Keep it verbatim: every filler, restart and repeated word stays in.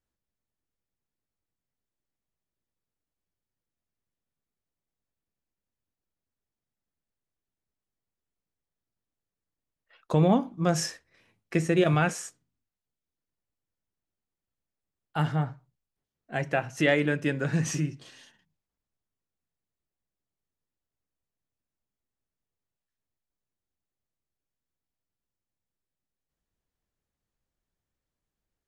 ¿Cómo? Más, ¿qué sería más? Ajá, ahí está, sí, ahí lo entiendo, sí.